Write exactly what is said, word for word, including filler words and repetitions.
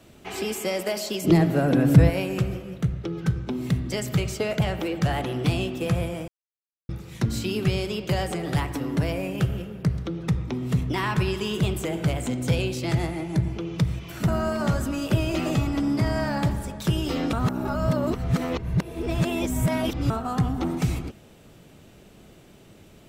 She says that she's never afraid. Just picture everybody naked. She really doesn't like to wait. Not really into hesitation. Pulls me in enough to keep on. It's safe.